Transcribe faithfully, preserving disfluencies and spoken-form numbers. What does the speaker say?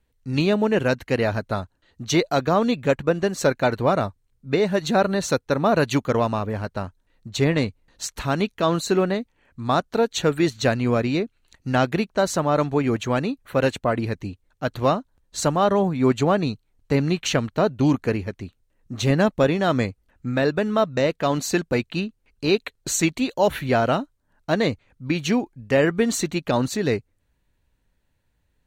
નિયમોને રદ કર્યા હતા, જે અગાઉની ગઠબંધન સરકાર દ્વારા બે હજાર ને સત્તરમાં રજૂ કરવામાં આવ્યા હતા, જેણે સ્થાનિક કાઉન્સિલોને માત્ર છવ્વીસ જાન્યુઆરીએ નાગરિકતા સમારંભો યોજવાની ફરજ પાડી હતી અથવા સમારોહ યોજવાની તેમની ક્ષમતા દૂર કરી હતી, જેના પરિણામે મેલબર્નમાં બે કાઉન્સિલ પૈકી એક સિટી ઓફ યારા અને બીજું ડેર્બિન સિટી કાઉન્સિલે